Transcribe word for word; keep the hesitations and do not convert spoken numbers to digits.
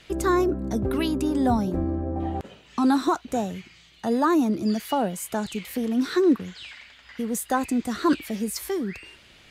Every time a greedy loin. On a hot day, a lion in the forest started feeling hungry. He was starting to hunt for his food,